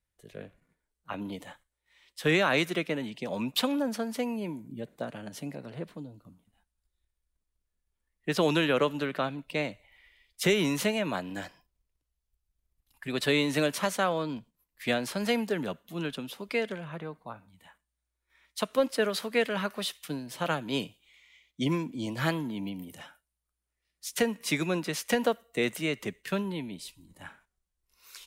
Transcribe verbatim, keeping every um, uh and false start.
것들을 압니다. 저희 아이들에게는 이게 엄청난 선생님이었다라는 생각을 해보는 겁니다. 그래서 오늘 여러분들과 함께 제 인생에 만난, 그리고 저희 인생을 찾아온 귀한 선생님들 몇 분을 좀 소개를 하려고 합니다. 첫 번째로 소개를 하고 싶은 사람이 임인한 님입니다. 스탠, 지금은 이제 스탠드업 데디의 대표님이십니다.